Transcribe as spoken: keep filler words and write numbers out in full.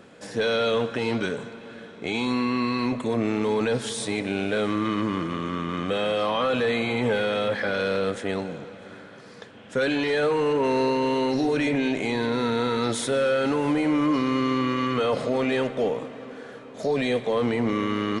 ثاقب إن كل نفس لما عليها حافظ فلينظر الإنسان مما خلق خلق من